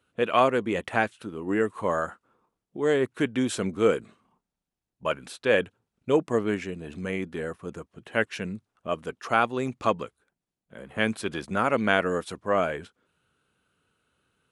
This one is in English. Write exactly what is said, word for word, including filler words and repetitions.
It ought to be attached to the rear car, where it could do some good. But instead, no provision is made there for the protection of the traveling public, and hence it is not a matter of surprise